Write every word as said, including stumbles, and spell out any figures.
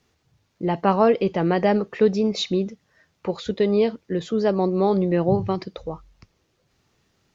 La parole est à Madame Claudine Schmid, pour soutenir le sous-amendement numéro vingt-trois.